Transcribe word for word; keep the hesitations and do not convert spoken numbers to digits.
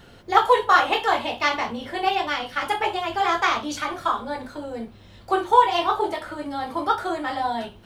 แล้วคุณปล่อยให้เกิดเหตุการณ์แบบนี้ขึ้นได้ยังไงคะจะเป็นยังไงก็แล้วแต่ดิฉันขอเงินคืนคุณพูดเองว่าคุณจะคืนเงินคุณก็คืนมาเลย